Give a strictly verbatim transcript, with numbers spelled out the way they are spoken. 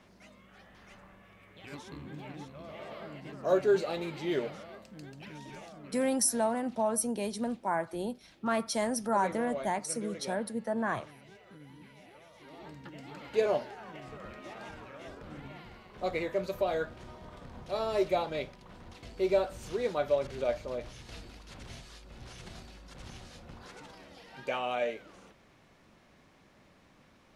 Archers, I need you. During Sloane and Paul's engagement party, my Chan's brother okay, attacks Richard with a knife. Get on. Okay, here comes the fire. Ah, he got me. He got three of my villagers, actually. Die.